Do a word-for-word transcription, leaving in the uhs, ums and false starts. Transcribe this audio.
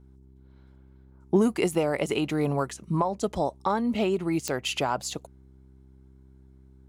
Luke is there as Adrian works multiple unpaid research jobs to